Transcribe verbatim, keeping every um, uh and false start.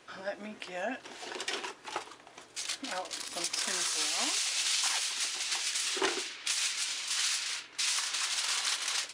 let me get out some tinfoil.